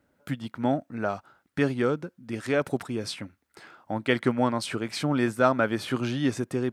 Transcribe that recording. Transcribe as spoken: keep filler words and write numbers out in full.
pudiquement la période des réappropriations. En quelques mois d'insurrection, les armes avaient surgi et s'étaient